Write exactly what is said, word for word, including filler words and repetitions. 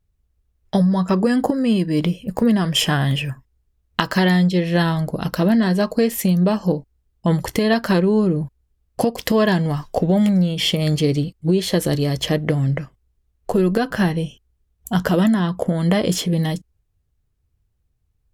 Omu mwaka gw'enkumi ibiri ikumi na mushanju akarangirirango akaba naza kwesimbaho omu kuteera akaruuru k'okutoranwa kuba omunyeshengyeri w'ishaza rya Kyadondo. Kuruga kare akaba nakunda ekibiina